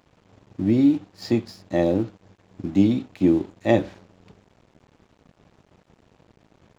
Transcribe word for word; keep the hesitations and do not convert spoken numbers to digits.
V six L D Q F.